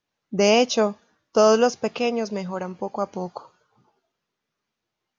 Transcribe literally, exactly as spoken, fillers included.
De hecho, todos los pequeños mejoran poco a poco.